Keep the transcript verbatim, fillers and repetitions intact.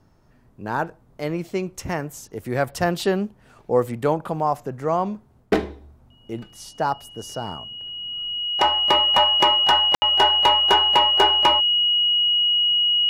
Not anything tense. If you have tension or if you don't come off the drum, it stops the sound.